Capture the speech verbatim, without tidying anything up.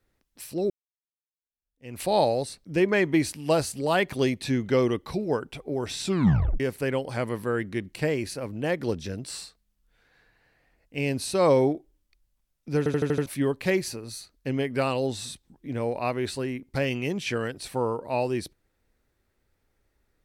floor and falls, they may be less likely to go to court or sue if they don't have a very good case of negligence. And so there's fewer cases, and McDonald's, you know, obviously paying insurance for all these